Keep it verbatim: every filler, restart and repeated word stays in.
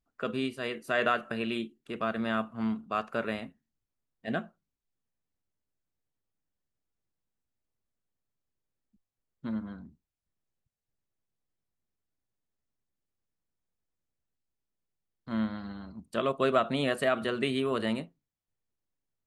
कभी शायद शायद आज पहेली के बारे में आप हम बात कर रहे हैं, है ना। हम्म हम्म। हम्म, चलो कोई बात नहीं, वैसे आप जल्दी ही वो हो जाएंगे।